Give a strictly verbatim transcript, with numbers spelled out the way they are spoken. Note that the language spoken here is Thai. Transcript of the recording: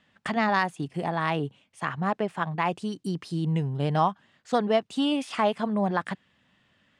คณาราศีคืออะไรสามารถไปฟังได้ที่ อี พี หนึ่งเลยเนาะส่วนเว็บที่ใช้คำนวณลัค